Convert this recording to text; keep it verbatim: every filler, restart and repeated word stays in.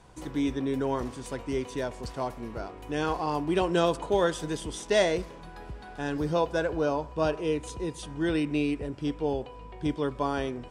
to be the new norm, just like the A T F was talking about. Now, um, we don't know, of course, if this will stay, and we hope that it will, but it's it's really neat, and people people are buying